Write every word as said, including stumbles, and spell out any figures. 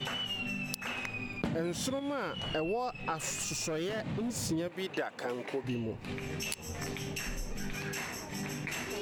Ensroma ewo asosoye nsia bi da kanko bi mu.